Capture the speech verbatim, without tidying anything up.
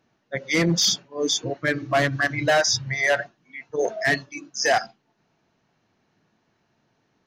The Games was opened by Manila's Mayor Lito Atienza.